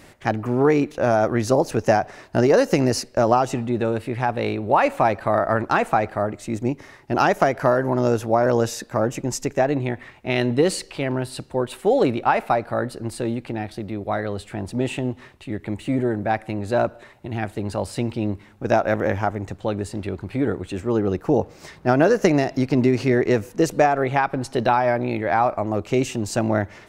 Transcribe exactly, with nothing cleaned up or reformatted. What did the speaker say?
had great uh, results with that. Now the other thing this allows you to do though, if you have a Wi-Fi card, or an iFi card, excuse me, an iFi card, one of those wireless cards, you can stick that in here, and this camera supports fully the iFi cards, and so you can actually do wireless transmission to your computer and back things up and have things all syncing without ever having to plug this into a computer, which is really, really cool. Now another thing that you can do here, if this battery happens to die on you, you're out on location somewhere,